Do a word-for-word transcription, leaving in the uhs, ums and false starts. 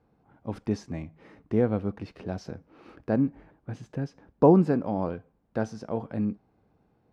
auf Disney. Der war wirklich klasse. Dann, was ist das? Bones and All. Das ist auch ein